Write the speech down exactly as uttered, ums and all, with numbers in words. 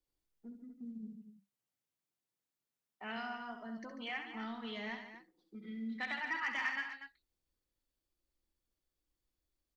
Mhm. Oh, untung ya, mau ya. Mhm, kadang-kadang ada anak-anak